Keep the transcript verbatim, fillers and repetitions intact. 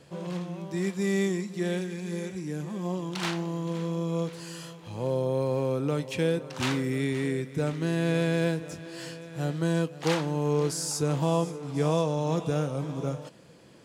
دیدی گریه ها حالا که دیدمت همه قصه هم یادم رفت.